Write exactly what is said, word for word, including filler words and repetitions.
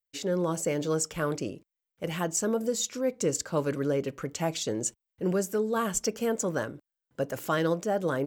in Los Angeles County. It had some of the strictest COVID-related protections and was the last to cancel them, but the final deadline